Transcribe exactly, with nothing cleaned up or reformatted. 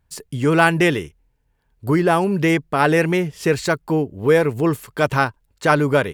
योलान्डेले Guillaume day Palerme शीर्षकको werewolf कथा चालु गरे।